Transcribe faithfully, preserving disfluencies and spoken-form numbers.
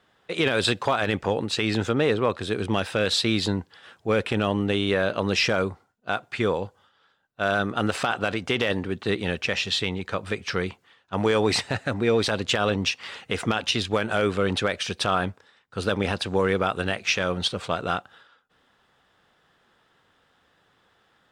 You know, it was a, quite an important season for me as well, because it was my first season working on the uh, on the show at Pure, um, and the fact that it did end with the you know Cheshire Senior Cup victory, and we always we always had a challenge if matches went over into extra time, because then we had to worry about the next show and stuff like that.